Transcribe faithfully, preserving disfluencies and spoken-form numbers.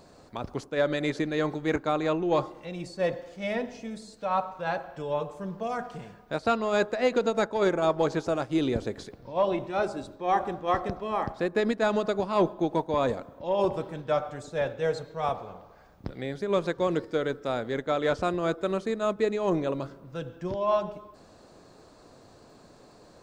Matkustaja meni sinne jonkun virkailijan luo. And he said, "Can't you stop that dog from barking?" Ja sanoi, että eikö tätä koiraa voisi saada hiljaiseksi. All he does is bark and bark and bark. Se ei tee mitään muuta kuin haukkuu koko ajan. Oh, the conductor said, "There's a problem." Niin silloin se konduktööri tai virkailija sanoi, että no siinä on pieni ongelma. The dog